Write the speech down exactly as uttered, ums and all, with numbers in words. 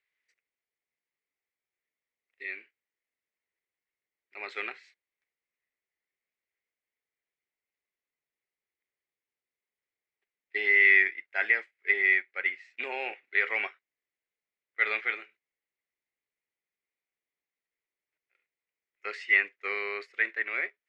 Bien. Amazonas. Eh, Italia, eh, París. No, eh, Roma. Perdón, perdón. Doscientos treinta y nueve.